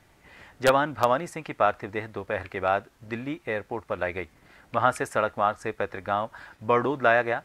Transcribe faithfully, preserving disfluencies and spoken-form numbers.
जवान भवानी सिंह की पार्थिव देह दोपहर के बाद दिल्ली एयरपोर्ट पर लाई गई। वहां से सड़क मार्ग से पैतृक गांव बड़ौद लाया गया।